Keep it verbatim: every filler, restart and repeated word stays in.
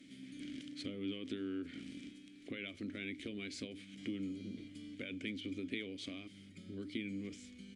So I was out there quite often trying to kill myself doing bad things with the table saw, working with